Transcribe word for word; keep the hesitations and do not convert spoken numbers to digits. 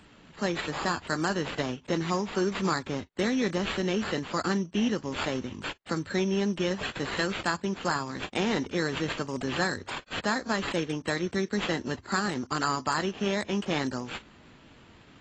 Place a stop for Mother's Day, then Whole Foods Market. They're your destination for unbeatable savings, from premium gifts to show-stopping flowers and irresistible desserts. Start by saving thirty-three percent with Prime on all body care and candles.